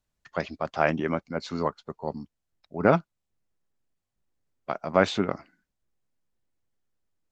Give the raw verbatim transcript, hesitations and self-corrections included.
sprechen Parteien, die immer mehr Zuwachs bekommen. Oder? Weißt du da?